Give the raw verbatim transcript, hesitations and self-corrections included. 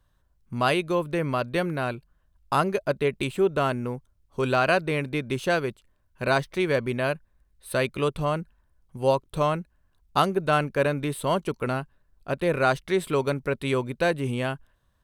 MyGov ਦੇ ਮਾਧਿਅਮ ਨਾਲ ਅੰਗ ਅਤੇ ਟਿਸ਼ੂ ਦਾਨ ਨੂੰ ਹੁਲਾਰਾ ਦੇਣ ਦੀ ਦਿਸ਼ਾ ਵਿੱਚ ਰਾਸ਼ਟਰੀ ਵੈਬੀਨਾਰ, ਸਾਈਕਲੋਥੌਨ, ਵਾਕਥੌਨ, ਅੰਗ ਦਾਨ ਕਰਨ ਦੀ ਸਹੁੰ ਚੁੱਕਣਾ ਅਤੇ ਰਾਸ਼ਟਰੀ ਸਲੋਗਨ ਪ੍ਰਤੀਯੋਗਿਤਾ ਜਿਹੀਆਂ